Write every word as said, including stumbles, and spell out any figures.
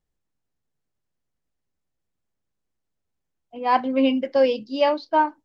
यार हिंट तो एक ही है उसका।